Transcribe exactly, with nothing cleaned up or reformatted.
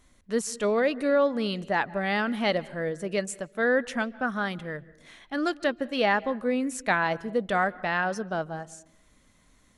The Story Girl leaned that brown head of hers against the fir trunk behind her and looked up at the apple-green sky through the dark boughs above us.